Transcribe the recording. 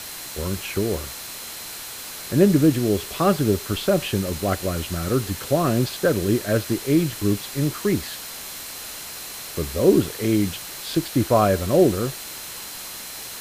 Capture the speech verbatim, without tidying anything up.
weren't sure. An individual's positive perception of Black Lives Matter declined steadily as the age groups increased. For those aged sixty-five and older,